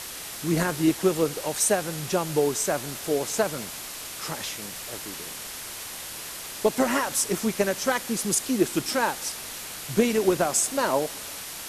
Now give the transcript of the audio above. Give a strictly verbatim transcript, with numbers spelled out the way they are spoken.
we have the equivalent of seven Jumbo seven forty-seven crashing every day. But perhaps if we can attract these mosquitoes to traps, bait it with our smell,